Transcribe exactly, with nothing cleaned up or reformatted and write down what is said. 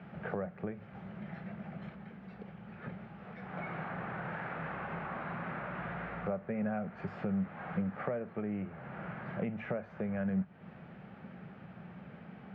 correctly. But I've been out to some incredibly interesting and